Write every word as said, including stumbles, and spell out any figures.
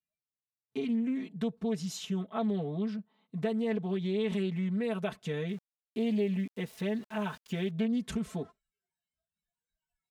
Élu d'opposition à Montrouge, Daniel Breuiller est réélu maire d'Arcueil et l'élu F N à Arcueil, Denis Truffaut.